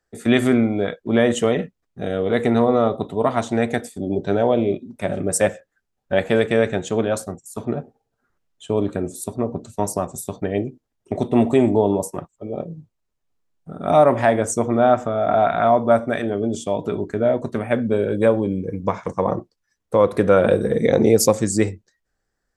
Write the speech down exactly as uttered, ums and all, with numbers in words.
في ليفل قليل شويه. آه، ولكن هو انا كنت بروح عشان هي كانت في المتناول كمسافه. انا كده كده كان شغلي اصلا في السخنه. شغلي كان في السخنه، كنت في مصنع في السخنه يعني. وكنت مقيم جوه المصنع. اقرب حاجه السخنه، فاقعد بقى اتنقل ما بين الشواطئ وكده. كنت بحب جو البحر طبعا. تقعد كده يعني ايه، صافي الذهن.